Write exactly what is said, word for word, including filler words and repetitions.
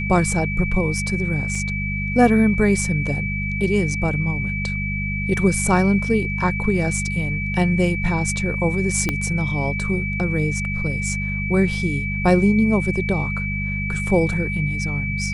Barsad proposed to the rest. Let her embrace him then. It is but a moment. It was silently acquiesced in, and they passed her over the seats in the hall to a raised place, where he, by leaning over the dock, could fold her in his arms.